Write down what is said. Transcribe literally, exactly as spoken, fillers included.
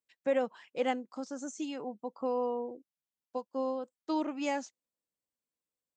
Pero eran cosas así un poco poco turbias.